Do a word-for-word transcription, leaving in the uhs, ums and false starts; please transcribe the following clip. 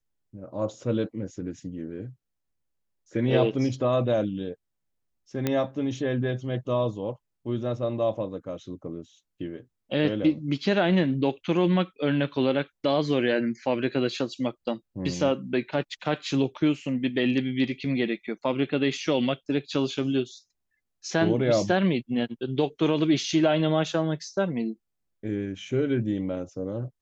Ya arz talep meselesi gibi. Senin yaptığın Evet. iş daha değerli. Senin yaptığın işi elde etmek daha zor. Bu yüzden sen daha fazla karşılık alıyorsun gibi. Evet, Öyle bir, mi? bir kere aynen doktor olmak örnek olarak daha zor yani fabrikada çalışmaktan. Bir Hmm. saat be- kaç kaç yıl okuyorsun, bir belli bir birikim gerekiyor. Fabrikada işçi olmak direkt çalışabiliyorsun. Sen Doğru ya. ister miydin yani? Doktor olup işçiyle aynı maaş almak ister miydin? Ee, şöyle diyeyim ben sana.